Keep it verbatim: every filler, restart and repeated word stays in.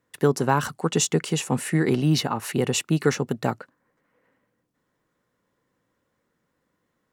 speelt de wagen korte stukjes van Vuur Elise af via de speakers op het dak.